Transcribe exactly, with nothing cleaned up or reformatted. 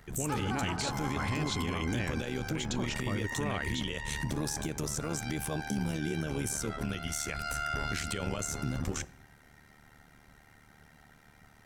Цветник готовит бургеры и подает рыбу и креветки на гриле, брускетту с ростбифом и малиновый суп на десерт. Ждем вас на Пушкинской.